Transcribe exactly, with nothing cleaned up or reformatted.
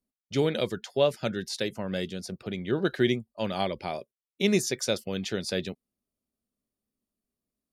Join over twelve hundred State Farm agents in putting your recruiting on autopilot. Any successful insurance agent